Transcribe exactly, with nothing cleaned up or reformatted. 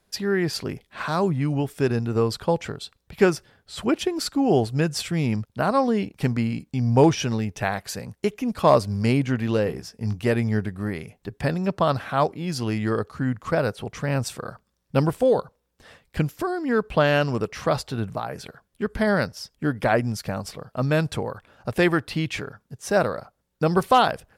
seriously how you will fit into those cultures. Because switching schools midstream not only can be emotionally taxing, it can cause major delays in getting your degree, depending upon how easily your accrued credits will transfer. Number four, confirm your plan with a trusted advisor, your parents, your guidance counselor, a mentor, a favorite teacher, et cetera. Number five,